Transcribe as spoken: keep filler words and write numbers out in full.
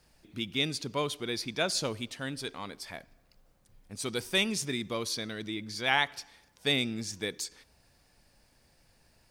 begins to boast, but as he does so, he turns it on its head. And so the things that he boasts in are the exact things that